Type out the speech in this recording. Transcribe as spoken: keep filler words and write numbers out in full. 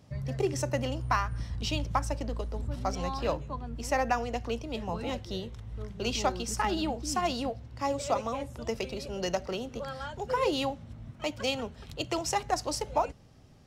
Tem preguiça até de limpar. Gente, passa aqui do que eu tô fazendo aqui, ó. Isso era da unha da cliente mesmo, ó. Vem aqui. Lixo aqui. Saiu, saiu. Caiu sua mão por ter feito isso no dedo da cliente? Não caiu. Tá entendendo? Então, certas coisas você pode